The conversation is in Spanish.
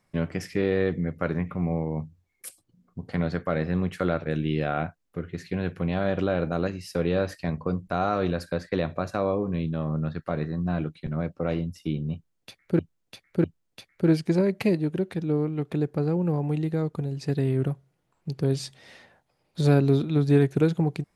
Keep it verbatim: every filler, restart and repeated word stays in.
sino que es que me parecen como, como que no se parecen mucho a la realidad, porque es que uno se pone a ver la verdad las historias que han contado y las cosas que le han pasado a uno y no, no se parecen nada a lo que uno ve por ahí en cine. Pero, pero, pero es que, ¿sabe qué? Yo creo que lo, lo que le pasa a uno va muy ligado con el cerebro. Entonces, o sea, los, los directores como que